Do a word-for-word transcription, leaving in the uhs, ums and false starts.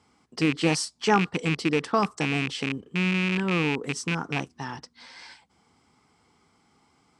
to just jump into the twelfth dimension. No, it's not like that.